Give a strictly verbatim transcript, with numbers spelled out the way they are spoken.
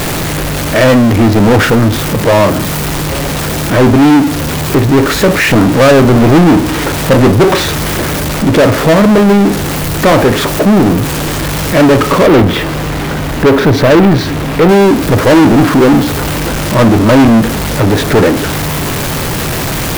and his emotions upon. I believe it's the exception rather than the rule for the books which are formally taught at school and at college to exercise any profound influence on the mind of the student.